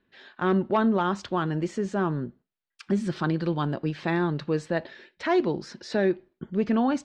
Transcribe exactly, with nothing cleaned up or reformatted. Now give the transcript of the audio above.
Um, one last one, and this is um this is a funny little one that we found, was that tables. So we can always